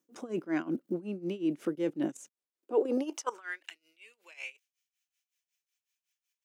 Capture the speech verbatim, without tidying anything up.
playground, we need forgiveness. But we need to learn a new way